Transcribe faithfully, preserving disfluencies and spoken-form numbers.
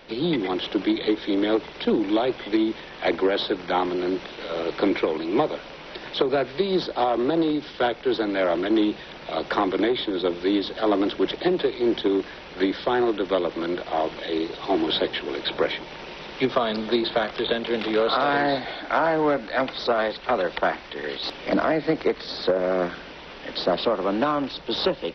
He wants to be a female too, like the aggressive, dominant, uh, controlling mother. So that these are many factors, and there are many uh, combinations of these elements which enter into the final development of a homosexual expression. You find these factors enter into your studies? I, I would emphasize other factors. And I think it's, uh, it's a sort of a non-specific